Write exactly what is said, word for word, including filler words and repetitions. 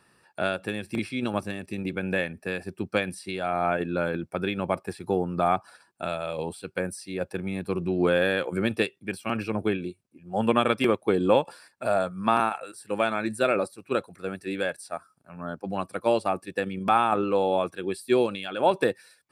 ehm, tenerti vicino ma tenerti indipendente. Se tu pensi a Il Il Padrino parte seconda, ehm, o se pensi a Terminator due, ovviamente i personaggi sono quelli, il mondo narrativo è quello, ehm, ma se lo vai a analizzare la struttura è completamente diversa. È un è proprio un'altra cosa, altri temi in ballo, altre questioni. Alle volte